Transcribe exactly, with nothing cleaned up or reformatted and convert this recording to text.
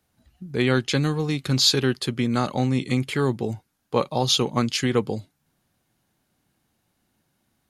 They are generally considered to be not only incurable, but also untreatable.